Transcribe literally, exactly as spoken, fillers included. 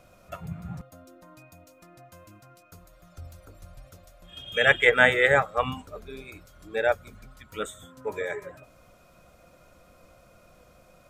मेरा कहना यह है, हम अभी मेरा भी फिफ्टी प्लस हो गया है।